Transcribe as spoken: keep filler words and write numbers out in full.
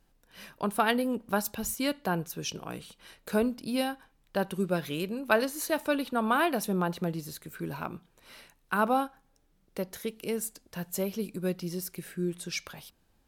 Und vor allen Dingen, was passiert dann zwischen euch? Könnt ihr darüber reden? Weil es ist ja völlig normal, dass wir manchmal dieses Gefühl haben. Aber der Trick ist, tatsächlich über dieses Gefühl zu sprechen.